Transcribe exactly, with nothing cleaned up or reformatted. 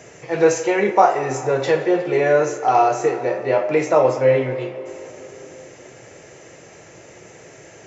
And the scary part is the champion players uh, said that their playstyle was very unique.